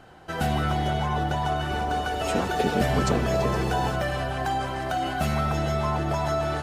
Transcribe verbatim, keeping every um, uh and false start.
저한테 화장이 되는